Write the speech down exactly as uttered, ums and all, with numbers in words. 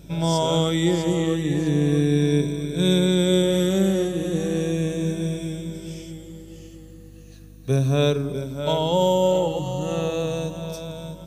مایه به هر آه